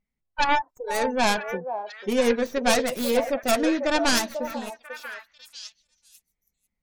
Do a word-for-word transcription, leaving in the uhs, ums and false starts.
Exato. E aí você vai. E esse até é meio dramático, assim.